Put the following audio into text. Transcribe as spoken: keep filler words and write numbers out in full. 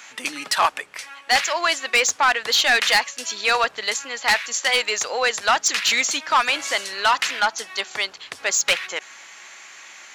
Daily Topic. That's always the best part of the show, Jackson, to hear what the listeners have to say. There's always lots of juicy comments and lots and lots of different perspectives.